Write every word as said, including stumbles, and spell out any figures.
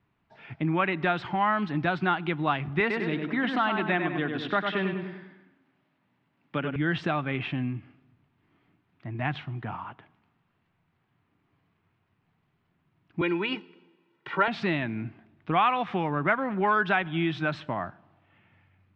and what it does harms and does not give life. This is a clear sign to them of their destruction, but of your salvation, and that's from God. When we press in, throttle forward, whatever words I've used thus far,